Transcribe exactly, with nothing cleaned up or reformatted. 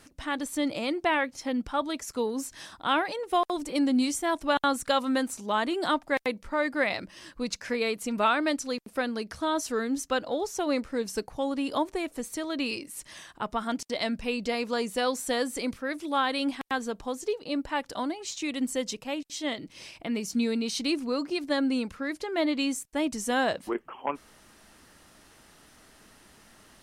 Paterson and Barrington Public Schools are involved in the New South Wales Government's Lighting Upgrade program, which creates environmentally friendly classrooms but also improves the quality of their facilities. Upper Hunter M P Dave Lazell says improved lighting has a positive impact on a student's education, and this new initiative will give them the improved amenities they deserve. We're con-